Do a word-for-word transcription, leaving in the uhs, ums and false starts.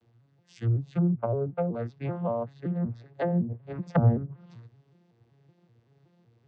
Shooting followed by lesbian lawsuits, and in time.